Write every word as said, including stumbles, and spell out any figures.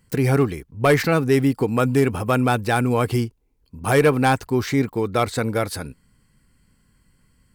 यात्रीहरूले वैष्णव देवीको मन्दिर भवनमा जानुअघि भैरवनाथको शिरको दर्शन गर्छन्।